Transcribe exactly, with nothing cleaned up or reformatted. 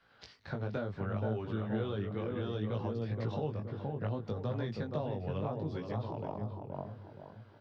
看看大夫，然后我就约了一个约了一个好几天之后的，然后等到那天到了，我的拉肚子已经好了。